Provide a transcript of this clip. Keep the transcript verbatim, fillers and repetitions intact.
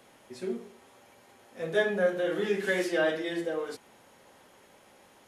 You too? And then the, the really crazy ideas that was